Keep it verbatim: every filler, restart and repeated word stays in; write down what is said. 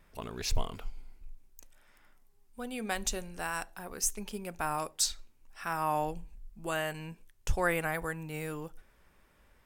want to respond. When you mentioned that, I was thinking about how when Tori and I were new,